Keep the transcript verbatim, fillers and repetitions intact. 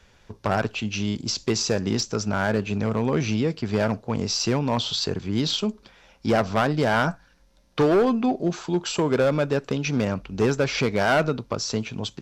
por parte de especialistas na área de neurologia que vieram conhecer o nosso serviço e avaliar todo o fluxograma de atendimento, desde a chegada do paciente no hospital,